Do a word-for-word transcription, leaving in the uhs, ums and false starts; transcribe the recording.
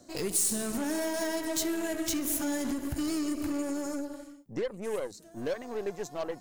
It's a right to rectify the people. Dear viewers, learning religious knowledge